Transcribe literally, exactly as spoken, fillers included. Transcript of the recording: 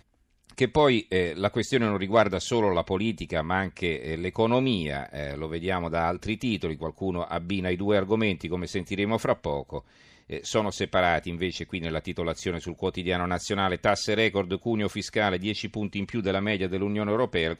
che poi eh, la questione non riguarda solo la politica ma anche eh, l'economia, eh, lo vediamo da altri titoli, qualcuno abbina i due argomenti come sentiremo fra poco, eh, sono separati invece qui nella titolazione sul Quotidiano Nazionale, tasse record, cuneo fiscale dieci punti in più della media dell'Unione Europea, il